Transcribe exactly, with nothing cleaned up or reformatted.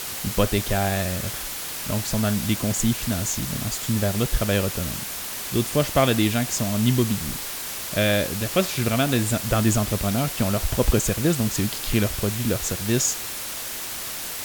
hypothécaires, donc qui sont dans des conseillers financiers, dans cet univers-là de travailleurs autonomes. D'autres fois, je parle à des gens qui sont en immobilier. Euh, des fois, je suis vraiment des, dans des entrepreneurs qui ont leur propre service, donc c'est eux qui créent leurs produits, leurs services.